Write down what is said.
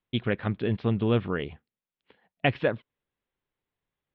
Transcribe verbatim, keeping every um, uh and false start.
when it comes to insulin delivery, except